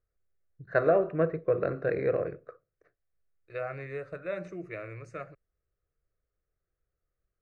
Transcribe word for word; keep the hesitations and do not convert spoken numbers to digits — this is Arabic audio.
خلاها اوتوماتيك ولا انت ايه رأيك؟ يعني خلينا نشوف، يعني مثلا